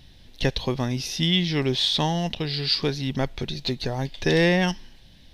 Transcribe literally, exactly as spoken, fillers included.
quatre-vingts ici, je le centre, je choisis ma police de caractère.